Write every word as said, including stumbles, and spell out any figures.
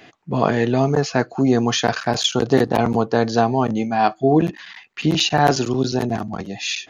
با اعلام سکوی مشخص شده در مدت زمانی معقول پیش از روز نمایش